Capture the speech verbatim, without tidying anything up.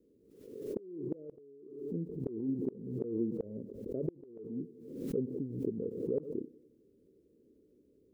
into the region where we got capabilities and team domestic